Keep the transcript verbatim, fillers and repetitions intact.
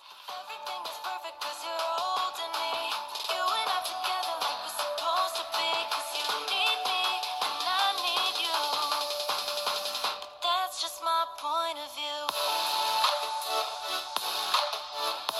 Everything is perfect cause you're holding me. You and I together like we're supposed to be. Cause you need me and I need you. That's just my point of view.